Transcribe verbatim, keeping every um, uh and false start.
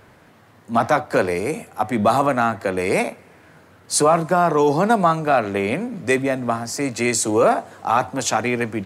මතක් කළේ අපි භාවනා කළේ ස්වර්ගාරෝහණ මංගල්‍යයෙන් දෙවියන් වහන්සේ ජේසුව ආත්ම ශරීර